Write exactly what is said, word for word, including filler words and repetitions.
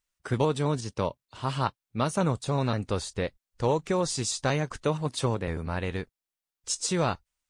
久保譲二と母、正の長男として、東京市下薬徒歩町で生まれる。父は、